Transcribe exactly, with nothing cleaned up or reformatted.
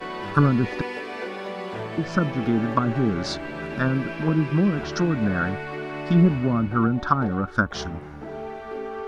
Her understanding is subjugated by his, and, what is more extraordinary, he had won her entire affection.